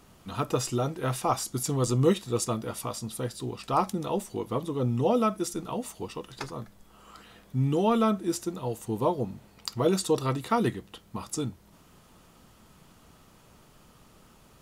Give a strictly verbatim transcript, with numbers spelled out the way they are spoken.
hat das Land erfasst, beziehungsweise möchte das Land erfassen. Vielleicht so. Staaten in Aufruhr. Wir haben sogar Norland ist in Aufruhr. Schaut euch das an. Norland ist in Aufruhr. Warum? Weil es dort Radikale gibt. Macht Sinn.